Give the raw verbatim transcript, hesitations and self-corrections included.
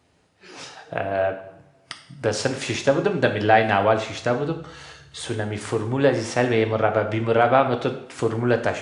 بصنف ششته بودم دم لاین اول ششته بودم سونمی فرمول از سلب ای مربع بی مربع متد فرمول تاش